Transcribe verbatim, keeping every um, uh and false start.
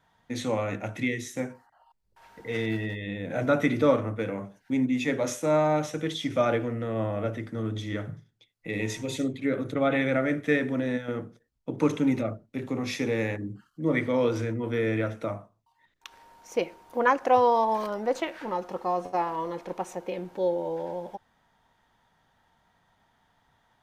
ne so, a, a Trieste, e andate e ritorno però, quindi cioè, basta saperci fare con uh, la tecnologia e si possono tro- trovare veramente buone uh, opportunità per conoscere nuove cose, nuove realtà. Sì, un altro, invece, un'altra cosa, un altro passatempo